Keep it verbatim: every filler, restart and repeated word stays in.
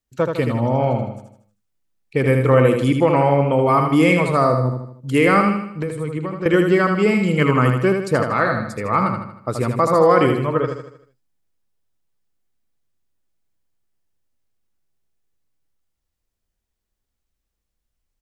que no, que dentro del equipo no, no van bien, o sea, no- llegan de su equipo anterior, llegan bien y en el United se apagan, se bajan. Así han pasado varios, ¿no crees?